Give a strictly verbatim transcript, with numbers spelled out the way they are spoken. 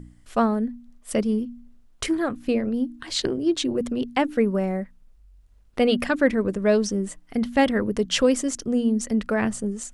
"Fawn," said he, "do not fear me. I shall lead you with me everywhere." Then he covered her with roses, and fed her with the choicest leaves and grasses.